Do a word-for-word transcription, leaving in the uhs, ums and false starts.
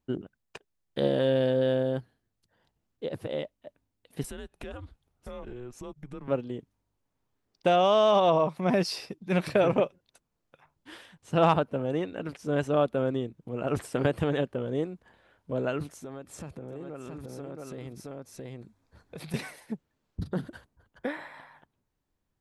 آه في, في سنة كام اه آه، صوت جدار برلين؟ تا- اه ماشي، اديني خيارات. سبعة وثمانين، ألف وتسعمية وسبعة وثمانين، ولا ألف وتسعمية وثمانية وثمانين، ولا ألف وتسعمية وتسعة وثمانين، ولا ألف وتسعمية وتسعين وتسعين؟